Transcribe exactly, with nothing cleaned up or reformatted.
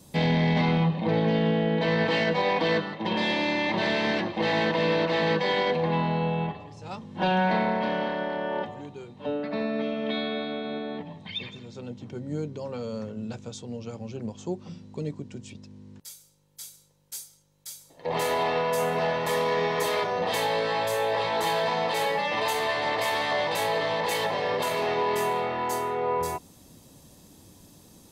Ça. Au lieu de... Donc ça sonne un petit peu mieux dans le, la façon dont j'ai arrangé le morceau, qu'on écoute tout de suite.